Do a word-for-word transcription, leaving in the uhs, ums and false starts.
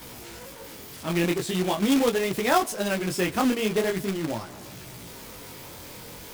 I'm going to make it so you want me more than anything else, and then I'm going to say, come to me and get everything you want.